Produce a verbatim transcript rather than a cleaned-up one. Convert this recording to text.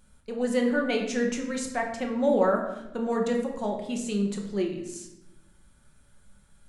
It was in her nature to respect him more the more difficult he seemed to please.